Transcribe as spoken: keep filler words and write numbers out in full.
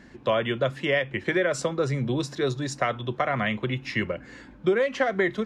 da FIEP, Federação das Indústrias do Estado do Paraná, em Curitiba. Durante a abertura